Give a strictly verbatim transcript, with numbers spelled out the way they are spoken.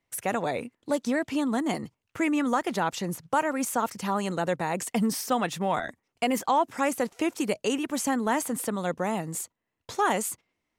getaway, like European linen, premium luggage options, buttery soft Italian leather bags, and so much more. And is all priced at fifty to eighty percent less than similar brands. Plus,